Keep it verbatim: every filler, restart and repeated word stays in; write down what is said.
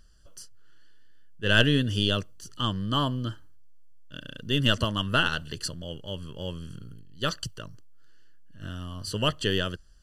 Det där är ju en helt annan det är en helt annan värld liksom av, av, av jakten. Så vart jag jävligt